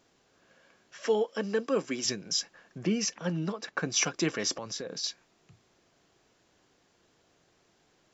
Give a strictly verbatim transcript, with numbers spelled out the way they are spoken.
For a number of reasons, these are not constructive responses.